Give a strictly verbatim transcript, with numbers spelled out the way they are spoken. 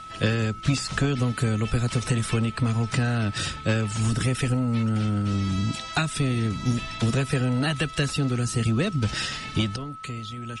Euh, puisque donc euh, l'opérateur téléphonique marocain euh, voudrait faire une euh, a fait voudrait faire une adaptation de la série web, et donc euh, j'ai eu la